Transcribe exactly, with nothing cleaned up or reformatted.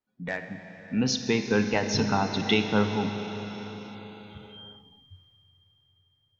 that Miss Baker gets a car to take her home.